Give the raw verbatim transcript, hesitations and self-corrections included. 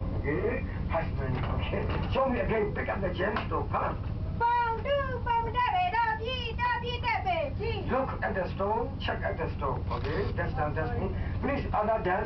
给还是你小妹可以别干的钱都怕。包都包在北大地，大地在北京。Look at the stone, check at the stone. Okay, that's done, that's me. Please, other than